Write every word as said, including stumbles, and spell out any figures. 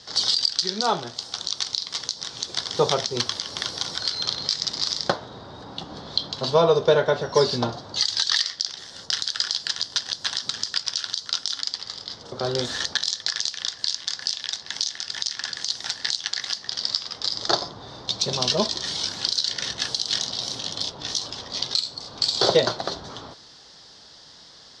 Γυρνάμε το χαρτί. Θα βάλω εδώ πέρα κάποια κόκκινα. Το καλή. Και μαύρο. Και